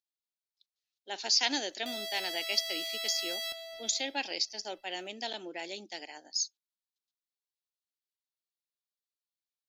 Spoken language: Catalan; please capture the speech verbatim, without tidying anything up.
La façana de tramuntana d'aquesta edificació conserva restes del parament de la muralla integrades.